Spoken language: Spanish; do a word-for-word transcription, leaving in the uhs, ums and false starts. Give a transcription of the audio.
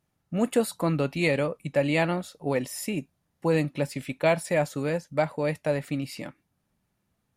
Muchos condottiero italianos o el Cid pueden clasificarse a su vez bajo esta definición.